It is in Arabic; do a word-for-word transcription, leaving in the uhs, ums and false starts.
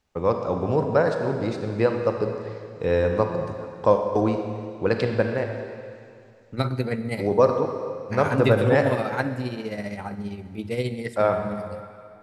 درجات أو جمهور بلاش نقول بيشتم، بينتقد آه، نقد قوي ولكن بناء. نقد بناء. وبرضه أنا نقد عندي اللي هو بناء. عندي آه، يعني بيضايقني اسمع النوع آه ده.